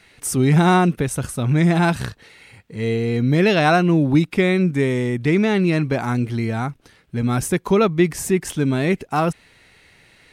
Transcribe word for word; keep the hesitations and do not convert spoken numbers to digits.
צוין, פסח שמח. מלר היה לנו וויקנד די מעניין באנגליה. למעשה כל הביג סיקס למעט ארסנל